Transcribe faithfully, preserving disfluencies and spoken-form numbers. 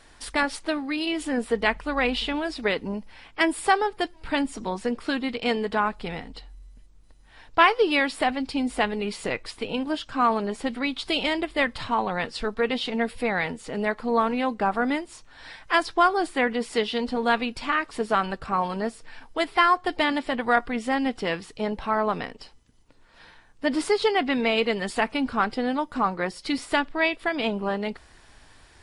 discuss the reasons the Declaration was written and some of the principles included in the document. By the year seventeen seventy-six, the English colonists had reached the end of their tolerance for British interference in their colonial governments, as well as their decision to levy taxes on the colonists without the benefit of representatives in Parliament. The decision had been made in the Second Continental Congress to separate from England and